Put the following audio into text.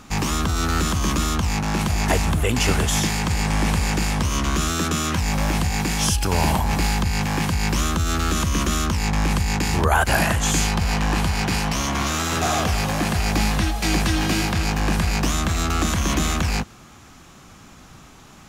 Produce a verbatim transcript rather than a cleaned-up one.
Adventurous. Strong. Brothers.